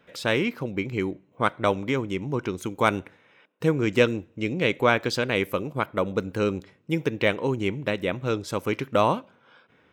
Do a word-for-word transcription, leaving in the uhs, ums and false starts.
sấy không biển hiệu, hoạt động gây ô nhiễm môi trường xung quanh. Theo người dân, những ngày qua cơ sở này vẫn hoạt động bình thường, nhưng tình trạng ô nhiễm đã giảm hơn so với trước đó.